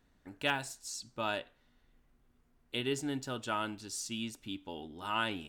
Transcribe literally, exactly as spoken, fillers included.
guests, but it isn't until John just sees people lying